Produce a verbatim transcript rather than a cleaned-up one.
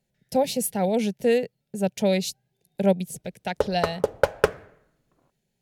to się stało, że ty zacząłeś robić spektakle